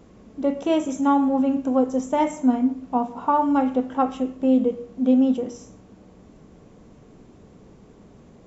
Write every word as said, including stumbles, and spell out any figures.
the case is now moving towards assessment of how much the club should pay the damages